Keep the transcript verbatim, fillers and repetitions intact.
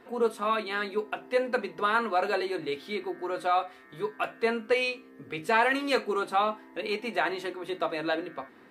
कुरो छ, यहाँ यो अत्यन्त विद्वान वर्गले यो लेखिएको कुरो छ, यो अत्यन्तै विचारणीय कुरो छ र यति जानिसकेपछि तपाईहरुलाई पनि